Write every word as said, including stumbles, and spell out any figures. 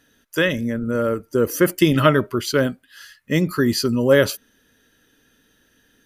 thing. And the, the fifteen hundred percent increase in the last